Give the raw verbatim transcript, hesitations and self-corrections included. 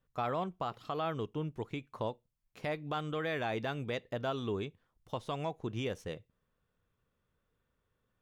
কাৰণ পাঠশালাৰ নতুন প্ৰশিক্ষক খেক বান্দৰে ৰাইডাং বেত এডাল লৈ ফচঙক সুধি আছে